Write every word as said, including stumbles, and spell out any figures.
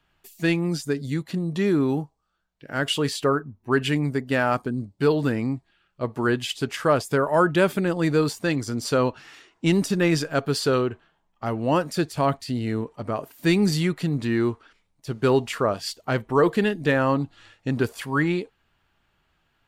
things that you can do to actually start bridging the gap and building a bridge to trust. There are definitely those things. And so in today's episode, I want to talk to you about things you can do to build trust. I've broken it down into three